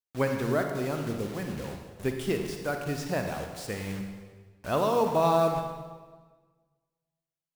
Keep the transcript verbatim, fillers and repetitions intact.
When directly under the window, the kid stuck his head out, saying, "Hello, Bob."